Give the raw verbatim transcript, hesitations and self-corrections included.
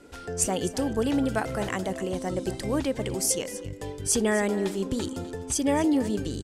Selain itu, boleh menyebabkan anda kelihatan lebih tua daripada usia. Sinaran U V B. Sinaran U V B